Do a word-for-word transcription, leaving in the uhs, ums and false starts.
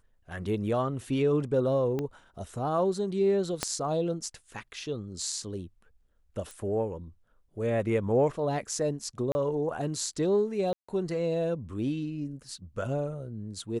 And in yon field below, a thousand years of silenced factions sleep, the forum, where the immortal accents glow, and still the eloquent air breathes, burns with